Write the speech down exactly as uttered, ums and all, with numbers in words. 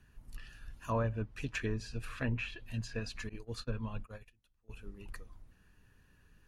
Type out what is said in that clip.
However, Pitres of French ancestry also migrated to Puerto Rico.